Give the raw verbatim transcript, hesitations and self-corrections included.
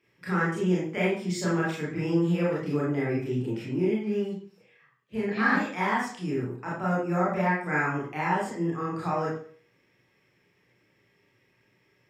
Conti, and thank you so much for being here with the Ordinary Vegan community. Can I ask you about your background as an oncologist?